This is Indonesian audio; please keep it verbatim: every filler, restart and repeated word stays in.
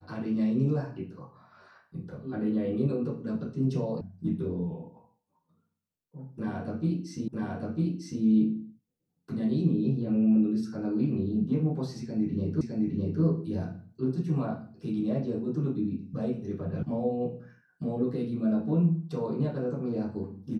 adenya inilah gitu, gitu. Adenya ingin untuk dapetin cowok gitu. Nah tapi si, nah tapi si penyanyi ini yang menuliskan lagu ini, dia memposisikan dirinya itu, posisikan dirinya itu ya lu tuh cuma kayak gini aja, gue tuh lebih baik daripada mau mau lu kayak gimana pun cowok ini akan tetap milih aku. Gitu.